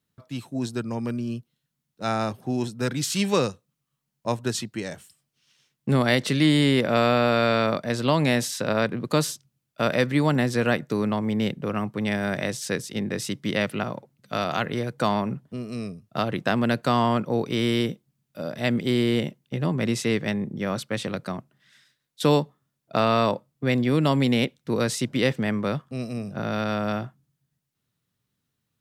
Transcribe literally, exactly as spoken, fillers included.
who is the nominee, uh, who's the receiver of the C P F? No, actually, uh, as long as, uh, because uh, everyone has a right to nominate dorang punya assets in the C P F lah. Uh, R A account, uh, retirement account, O A, uh, M A, you know, Medisave and your special account. So, uh, when you nominate to a C P F member, uh,